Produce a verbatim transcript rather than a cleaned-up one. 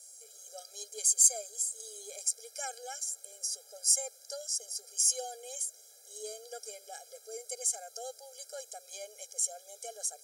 dos mil dieciséis y explicarlas en sus conceptos, en sus visiones y en lo que le puede interesar a todo público y también especialmente a los artistas.